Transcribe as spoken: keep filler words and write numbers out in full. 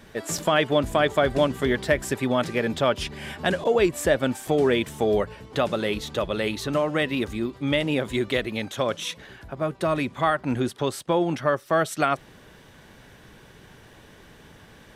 It's five one five five one for your text if you want to get in touch, and oh eight seven, four eight four, eight eight eight eight. And already of you, many of you getting in touch about Dolly Parton, who's postponed her first last